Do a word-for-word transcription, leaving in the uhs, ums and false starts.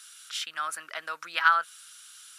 she knows, and, and the reality